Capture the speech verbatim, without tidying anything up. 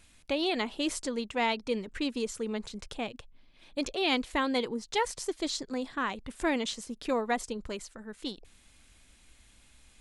Diana hastily dragged in the previously mentioned keg, and Anne found that it was just sufficiently high to furnish a secure resting place for her feet.